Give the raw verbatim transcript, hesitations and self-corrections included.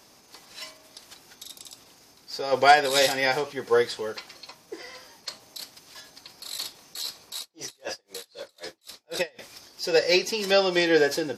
So, by the way, honey, I hope your brakes work. He's guessing this, that right? Okay, so the eighteen millimeter that's in the